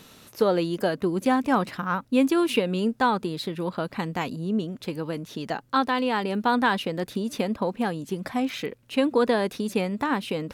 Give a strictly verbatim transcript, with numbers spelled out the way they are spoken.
做了一个独家调查，研究选民到底是如何看待移民这个问题的。澳大利亚联邦大选的提前投票已经开始，全国的提前大选